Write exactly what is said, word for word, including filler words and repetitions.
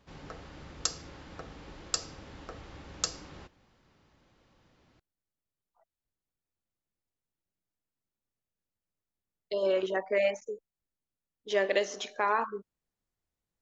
É, já cresce, já cresce de carro.